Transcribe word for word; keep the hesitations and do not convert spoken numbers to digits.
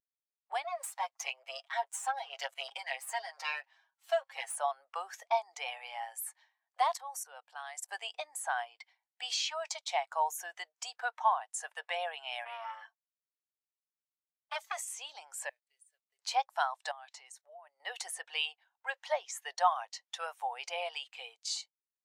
When inspecting the outside of the inner cylinder, focus on both end areas. That also applies for the inside. Be sure to check also the deeper parts of the bearing area. If the sealing surface of the check valve dart is worn noticeably, replace the dart to avoid air leakage.